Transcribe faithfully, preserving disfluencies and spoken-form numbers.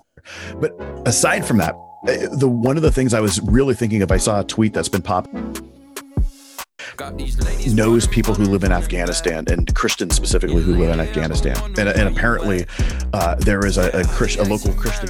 But aside from that, the one of the things I was really thinking of, I saw a tweet that's been popped. Knows people who live in Afghanistan, and Christians specifically who live in Afghanistan, and, and apparently uh, there is a, a, Christ, a local Christian